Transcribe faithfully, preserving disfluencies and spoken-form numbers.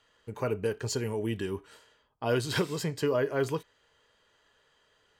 quite a bit considering what we do. I was listening to, I, I was looking